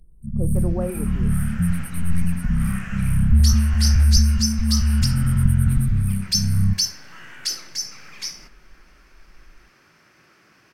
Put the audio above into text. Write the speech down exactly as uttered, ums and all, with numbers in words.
Take it away with you.